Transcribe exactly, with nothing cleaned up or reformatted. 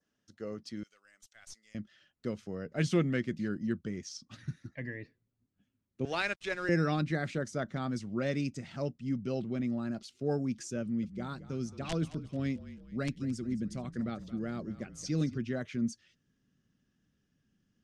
go to the Rams passing game, go for it. I just wouldn't make it your your base. Agreed. The lineup generator on draft sharks dot com is ready to help you build winning lineups for week seven. We've got those dollars per point rankings that we've been talking about throughout. We've got ceiling projections.